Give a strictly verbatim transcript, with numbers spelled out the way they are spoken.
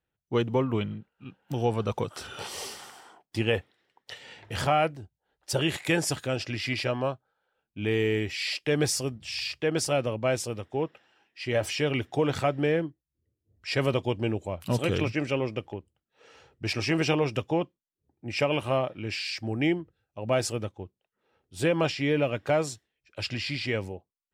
וייד בולדווין, רוב הדקות. תראה, אחד, צריך כן שחקן שלישי שמה, ל-שתים עשרה עד ארבע עשרה דקות, שיאפשר לכל אחד מהם שבע דקות מנוחה. Okay. שחק שלושים ושלוש דקות. ב-שלושים ושלוש דקות נשאר לך ל-שמונים, ארבע עשרה דקות. זה מה שיהיה לרכז השלישי שיבוא.